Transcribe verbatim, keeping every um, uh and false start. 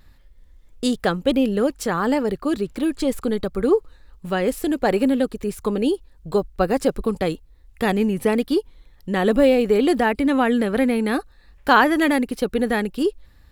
ఈ కంపెనీల్లో చాలా వరకు రిక్రూట్ చేసుకునేటప్పుడు వయస్సును పరిగణనలోకి తీసుకోమని గొప్పగా చెప్పుకుంటాయి, కానీ నిజానికి, నలభై ఐదేళ్ళు దాటిన వాళ్ళనెవరినైనా కాదనడానికి చెప్పినదానికి